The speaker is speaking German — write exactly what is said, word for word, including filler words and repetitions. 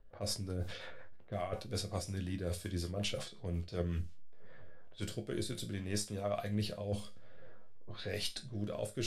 passende Guard, besser passende Leader für diese Mannschaft. Und ähm, diese Truppe ist jetzt über die nächsten Jahre eigentlich auch recht gut aufgestellt.